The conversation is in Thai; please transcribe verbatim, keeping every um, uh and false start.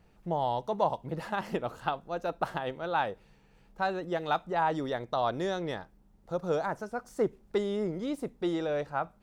หมอก็บอกไม่ได้หรอกครับว่าจะตายเมื่อไหร่ถ้ายังรับยาอยู่อย่างต่อเนื่องเนี่ยเผลอๆอาจจะสักสิบปีถึงยี่สิบปีเลยครับ